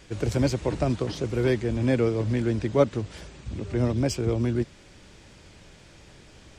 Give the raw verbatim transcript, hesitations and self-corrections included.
De trece meses, por tanto, se prevé que en enero de dos mil veinticuatro, los primeros meses de dos mil veinticuatro,